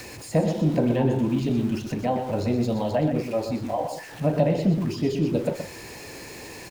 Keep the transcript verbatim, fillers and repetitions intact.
Certs contaminants d'origen industrial presents en les aigües residuals requereixen processos de tractament